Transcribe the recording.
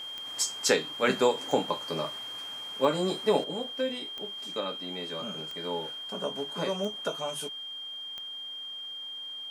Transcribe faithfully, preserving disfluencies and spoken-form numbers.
ちっちゃい割とコンパクトな割にでも思ったより大きいかなってイメージはあったんですけど、うん、ただ僕が持った感触、はい